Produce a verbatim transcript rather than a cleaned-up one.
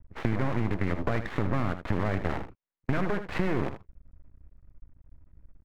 So you don't need to be a bike savant to ride them. Number two.